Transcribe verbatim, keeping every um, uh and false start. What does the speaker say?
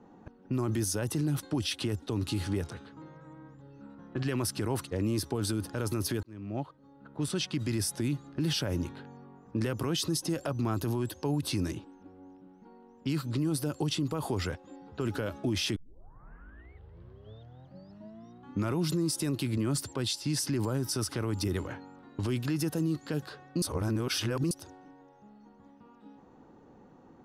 но обязательно в пучке тонких веток. Для маскировки они используют разноцветный мох, кусочки бересты, лишайник. Для прочности обматывают паутиной. Их гнезда очень похожи, только у щек. Наружные стенки гнезд почти сливаются с корой дерева. Выглядят они как